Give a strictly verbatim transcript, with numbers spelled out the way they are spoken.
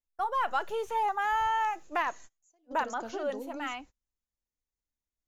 ก็แบบว่าคลีเช่มากแบบแบบเมื่อคืนใช่ไหม